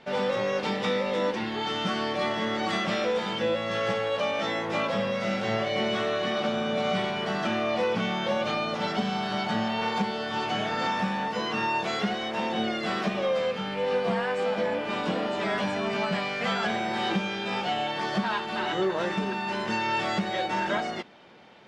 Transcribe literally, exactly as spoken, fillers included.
Getting crusty.